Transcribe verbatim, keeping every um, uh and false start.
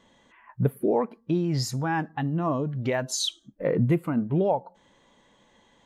The fork is when a node gets a different block.